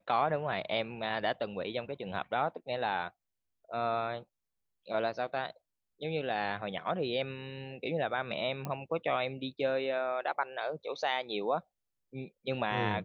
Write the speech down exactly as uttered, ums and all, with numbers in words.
Có, đúng rồi, em à, đã từng bị trong cái trường hợp đó, tức nghĩa là ờ, gọi là sao ta, giống như là hồi nhỏ thì em kiểu như là ba mẹ em không có cho em đi chơi ờ, đá banh ở chỗ xa nhiều á. Nh- nhưng mà Ừ.